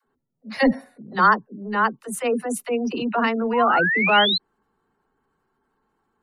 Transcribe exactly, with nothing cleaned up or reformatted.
Not not the safest thing to eat behind the wheel, I T bar